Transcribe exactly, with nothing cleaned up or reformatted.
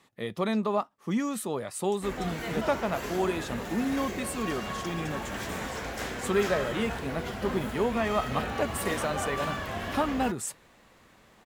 えー、トレンドは富裕層や相続人、豊かな高齢者の運用手数料が収入の中心です。それ以外は利益がなく、特に両替は全く生産性がなく単なる